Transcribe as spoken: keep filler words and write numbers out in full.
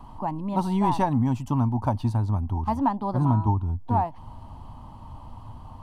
馆里面。那是因为现在你没有去中南部看，其实还是蛮多的，还是蛮多的吗？还是蛮多的，对。对